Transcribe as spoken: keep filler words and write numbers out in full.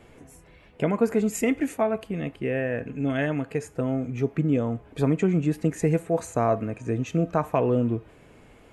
Que é uma coisa que a gente sempre fala aqui, né? Que é, não é uma questão de opinião. Principalmente hoje em dia isso tem que ser reforçado, né? Quer dizer, a gente não tá falando